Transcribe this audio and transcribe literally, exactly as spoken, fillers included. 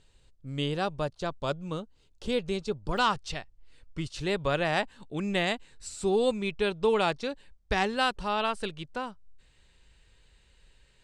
मेरा बच्चा पद्‌म खेढें च बड़ा अच्छा ऐ। पिछले ब'रै उ'न्नै सौ मीटर दौड़ा च पैह्‌ला थाह्‌र हासल कीता।